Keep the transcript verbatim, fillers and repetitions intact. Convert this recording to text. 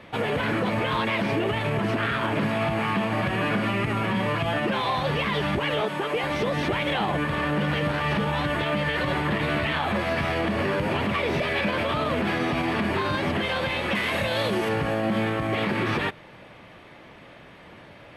Flores nubes pasar. No odia al pueblo, también su suegro. No me mato, no me debo perros. Porque se me mamó. Oh, espero venga Ruth.